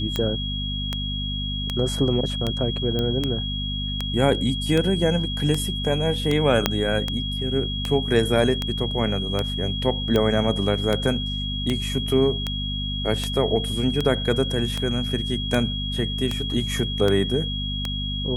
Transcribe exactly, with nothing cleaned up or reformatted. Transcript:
Güzel. Nasıldı maç? Ben takip edemedim de. Ya ilk yarı yani bir klasik Fener şeyi vardı ya. İlk yarı çok rezalet bir top oynadılar. Yani top bile oynamadılar. Zaten ilk şutu kaçta otuzuncu dakikada Talisca'nın frikikten çektiği şut ilk şutlarıydı.